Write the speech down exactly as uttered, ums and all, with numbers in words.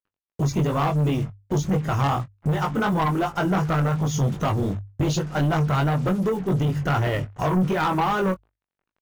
उसके जवाब में उसने कहा, मैं अपना मामला अल्लाह ताला को सौंपता हूँ। बेशक अल्लाह ताला बंदों को देखता है और उनके अमाल और